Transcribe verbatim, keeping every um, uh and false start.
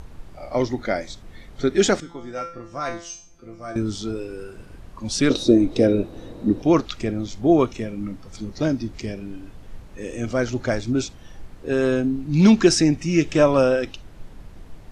aos locais. Portanto, eu já fui convidado para vários, para vários uh, concertos, em, quer no Porto, quer em Lisboa, quer no Pavilhão Atlântico, quer uh, em vários locais, mas uh, nunca senti aquela...